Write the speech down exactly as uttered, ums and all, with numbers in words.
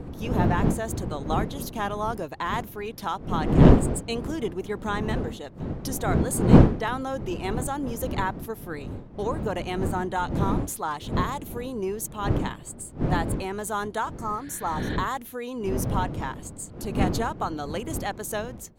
You have access to the largest catalog of ad-free top podcasts, included with your Prime membership. To start listening, download the Amazon Music app for free, or go to amazon.com slash ad-free news podcasts. That's amazon.com slash ad-free news podcasts to catch up on the latest episodes,